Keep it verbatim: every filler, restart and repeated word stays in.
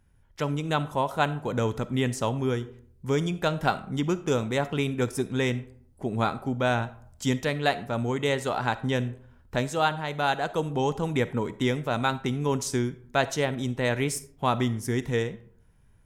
Trong những năm khó khăn của đầu thập niên sáu mươi, với những căng thẳng như bức tường Berlin được dựng lên, khủng hoảng Cuba, chiến tranh lạnh và mối đe dọa hạt nhân, Thánh Gioan hai mươi ba đã công bố thông điệp nổi tiếng và mang tính ngôn sứ Pacem in terris, hòa bình dưới thế.